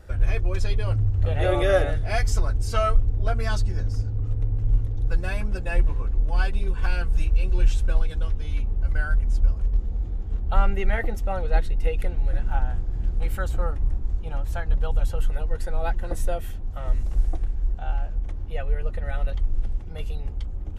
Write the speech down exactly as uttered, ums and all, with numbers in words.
Hey boys, how you doing? Good. Doing good. Excellent. So let me ask you this: the name, the neighborhood. Why do you have the English spelling and not the American spelling? Um, the American spelling was actually taken when uh, we first were, you know, starting to build our social networks and all that kind of stuff. Um, uh, yeah, we were looking around at making